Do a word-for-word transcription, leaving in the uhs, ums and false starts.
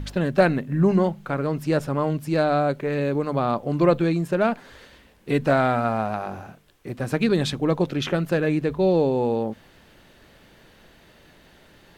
Aste honetan, luno, kargauntzia, zamauntziak, e, bueno, ba, ondoratu egin zela, eta, eta zakit, baina sekulako triskantza eragiteko